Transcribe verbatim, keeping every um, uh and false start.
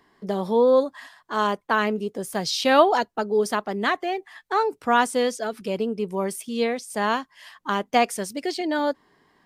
the whole uh, time dito sa show at pag-uusapan natin ang process of getting divorced here sa uh, Texas. Because you know,